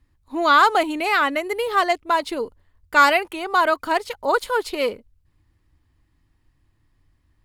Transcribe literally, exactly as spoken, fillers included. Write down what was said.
હું આ મહિને આનંદની હાલતમાં છું કારણ કે મારો ખર્ચ ઓછો છે.